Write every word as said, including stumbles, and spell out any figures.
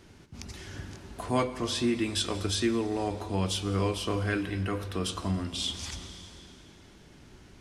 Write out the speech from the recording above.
Court proceedings of the civil law courts were also held in Doctors' Commons.